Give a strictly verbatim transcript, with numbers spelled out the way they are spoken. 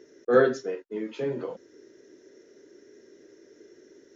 Birds make new jingle.